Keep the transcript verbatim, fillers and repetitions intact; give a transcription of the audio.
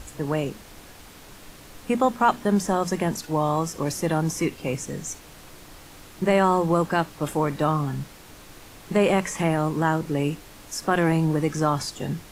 It's the weight. People prop themselves against walls or sit on suitcases. They all woke up before dawn. They exhale loudly, sputtering with exhaustion.